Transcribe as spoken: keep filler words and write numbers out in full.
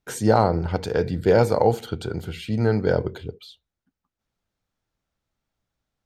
sechs Jahren hatte er diverse Auftritte in verschiedenen Werbeclips.